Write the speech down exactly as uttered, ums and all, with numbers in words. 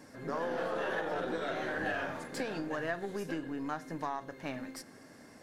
No. Team, whatever we do, we must involve the parents.